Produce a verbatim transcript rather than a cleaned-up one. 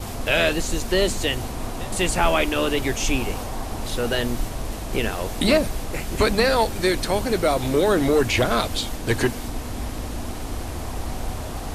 uh, this is this, and this is how I know that you're cheating. So then, you know. Yeah, but now they're talking about more and more jobs that could